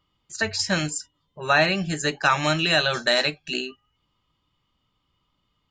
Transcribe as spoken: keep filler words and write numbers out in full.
Instructions wiring is commonly allowed directly.